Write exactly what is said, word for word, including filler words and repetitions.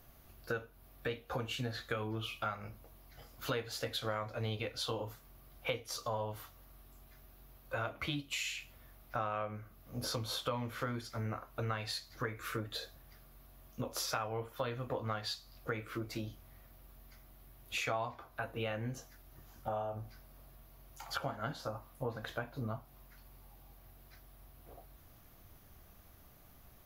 the big punchiness goes and flavour sticks around, and then you get sort of hits of uh, peach, um, some stone fruit, and a nice grapefruit, not sour flavour, but nice grapefruity sharp at the end. Um, it's quite nice though, I wasn't expecting that.